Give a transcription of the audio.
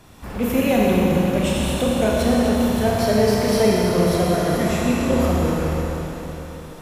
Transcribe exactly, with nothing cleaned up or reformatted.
Референдум почти сто процентов за Советский Союз голосовали, значит, неплохо было.